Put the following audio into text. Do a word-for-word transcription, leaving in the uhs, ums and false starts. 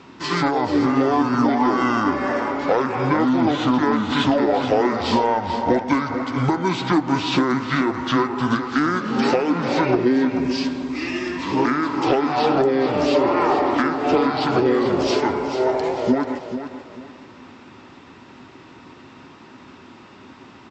I've never objected to high jump, but the minister was saying he objected to eight thousand homes. eight thousand homes. eight thousand homes. What?